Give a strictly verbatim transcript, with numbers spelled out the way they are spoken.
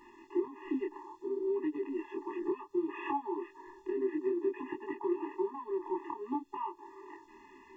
Ainsi, on légalise ce projet de loi, on change la logique de la déduction, c'est-à-dire que le rationnement, on ne le transforme pas.